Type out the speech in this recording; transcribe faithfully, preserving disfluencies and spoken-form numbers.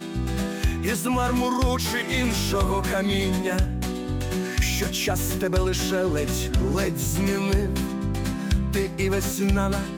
із мармуру чи іншого каміння, що час тебе лише ледь-ледь змінив. Ти і весняна,